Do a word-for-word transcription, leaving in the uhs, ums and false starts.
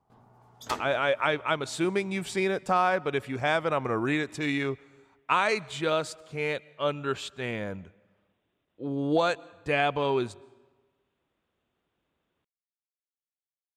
I, I, I'm assuming you've seen it, Ty, but if you haven't, I'm going to read it to you. I just can't understand what Dabo is